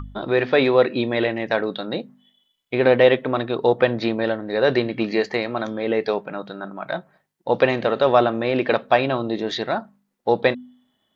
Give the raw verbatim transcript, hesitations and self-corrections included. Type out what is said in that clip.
Verify your email అనేది అడుగుతుంది. ఇక్కడ డైరెక్ట్ మనకి ఓపెన్ జీమెయిల్ అని ఉంది కదా, దీన్ని క్లిక్ చేస్తే మన మెయిల్ అయితే ఓపెన్ అవుతుంది అనమాట. ఓపెన్ అయిన తర్వాత వాళ్ళ మెయిల్ ఇక్కడ పైన ఉంది చూసిరా, ఓపెన్